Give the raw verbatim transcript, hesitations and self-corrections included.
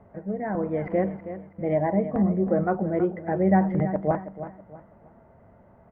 Jarduera hori esker, bere garaiko munduko emakumerik aberatsenetakoa.